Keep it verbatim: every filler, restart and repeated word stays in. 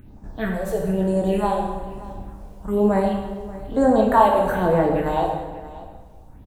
อ่านหนังสือพิมพ์นี้หรือยังรู้ไหมเรื่องนี้กลายเป็นข่าวใหญ่ไปแล้ว